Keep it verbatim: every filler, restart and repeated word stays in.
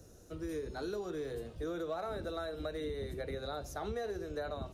வந்து நல்ல ஒரு இது ஒரு வரம் இதெல்லாம் இது மாதிரி கிடைக்கிறதுலாம் செம்மையாக இருக்குது இந்த இடம்.